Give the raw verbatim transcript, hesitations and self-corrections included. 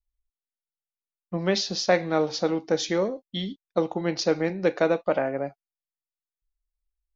Només s'assigna la salutació i el començament de cada paràgraf.